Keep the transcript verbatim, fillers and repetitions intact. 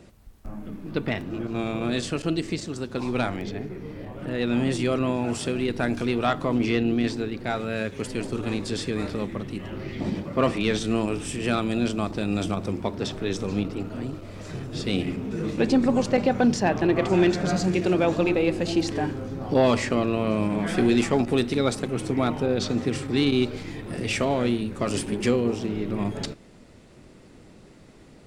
Depèn, no, això són difícils de calibrar més, eh? I a més jo no ho sabria tant calibrar com gent més dedicada a qüestions d'organització dintre del partit. Però en fi, es, no, generalment es noten, es noten poc després del míting, oi? Sí. Per exemple, vostè què ha pensat en aquests moments que s'ha sentit una veu que li deia feixista? Oh, això no... Si vull dir, això en política d'estar acostumat a sentir-s'ho dir, això i coses pitjors i no...